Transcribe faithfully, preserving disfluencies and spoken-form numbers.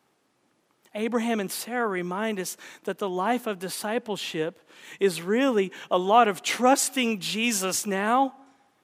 Abraham and Sarah remind us that the life of discipleship is really a lot of trusting Jesus now